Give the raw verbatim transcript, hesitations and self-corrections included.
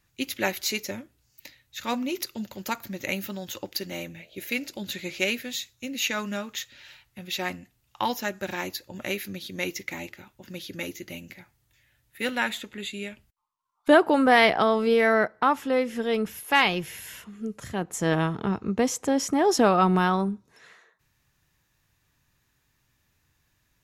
iets blijft zitten, schroom niet om contact met een van ons op te nemen. Je vindt onze gegevens in de show notes en we zijn altijd bereid om even met je mee te kijken of met je mee te denken. Veel luisterplezier. Welkom bij alweer aflevering vijf. Het gaat uh, best uh, snel zo allemaal.